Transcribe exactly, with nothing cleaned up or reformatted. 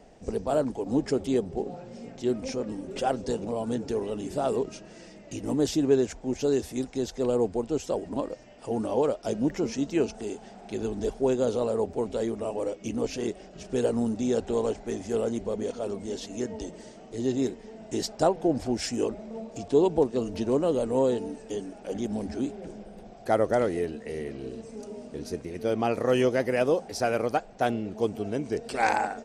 Preparan con mucho tiempo, son charters normalmente organizados, y no me sirve de excusa decir que es que el aeropuerto está a una hora. A una hora. Hay muchos sitios que, que donde juegas al aeropuerto hay una hora y no se esperan un día toda la expedición allí para viajar el día siguiente. Es decir, es tal confusión, y todo porque el Girona ganó en, en, allí en Montjuïc. Claro, claro, y el, el, el sentimiento de mal rollo que ha creado esa derrota tan contundente. Claro.